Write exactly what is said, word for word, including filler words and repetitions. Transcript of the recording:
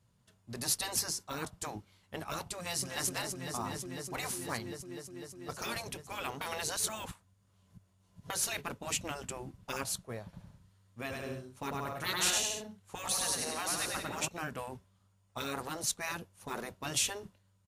The distance is R two and R two is less than R. What do you find? According to Coulomb, is inversely proportional to R square. Well, for attraction, force is inversely proportional to R one square. For repulsion,